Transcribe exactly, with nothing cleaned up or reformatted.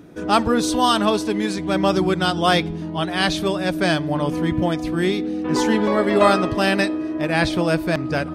I'm Bruce Swan, host of Music My Mother Would Not Like on Asheville F M one oh three point three and streaming wherever you are on the planet at asheville f m dot org.